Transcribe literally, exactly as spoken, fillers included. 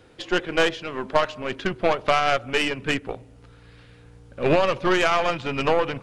stricken nation of approximately two point five million people. One of three islands in the northern